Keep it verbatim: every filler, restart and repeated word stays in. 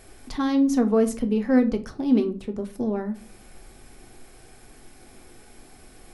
At times her voice could be heard declaiming through the floor.